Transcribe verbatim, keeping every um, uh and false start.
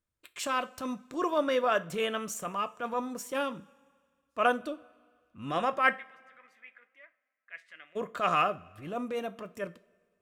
कक्षार्थं पूर्वमेव अध्ययनं समाप्नवं स्याम्, परन्तु मम पाठ्यपुस्तकं स्वीकृत्य कश्चन मूर्खः विलम्बेन प्रत्यर्पयत्।